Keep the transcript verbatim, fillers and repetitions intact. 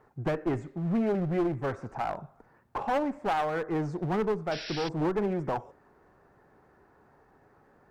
that is really, really versatile. Cauliflower is one of those vegetables we're going to use the